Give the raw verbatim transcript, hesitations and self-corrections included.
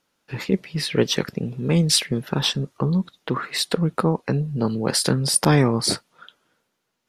The hippies, rejecting mainstream fashion, looked to historical and non-Western styles.